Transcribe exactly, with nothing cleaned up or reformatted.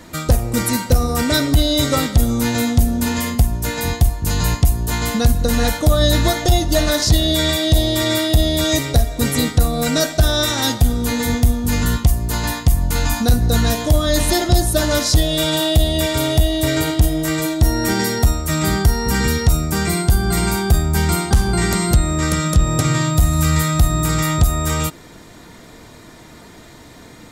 Takutitona amigo you Nantona koe botella la shi Takutitona ta you Nantona koe cerveza la shi